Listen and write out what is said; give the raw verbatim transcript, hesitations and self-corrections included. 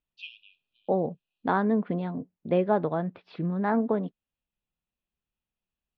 어 나는 그냥 내가 너한테 질문한 거니